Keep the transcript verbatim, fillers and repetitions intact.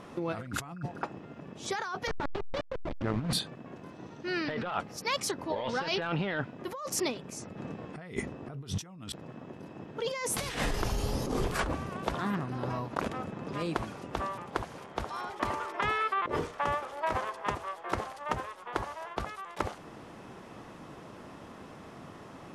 What? Having fun? Shut up and no miss. Hmm. Hey, Doc. Snakes are cool, We're all right? Set down here. The vault snakes. Hey, that was Jonas. What do you guys think? I don't know. Maybe.